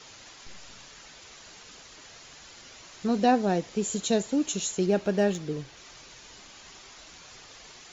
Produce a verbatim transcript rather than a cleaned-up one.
Ну давай, ты сейчас учишься, я подожду.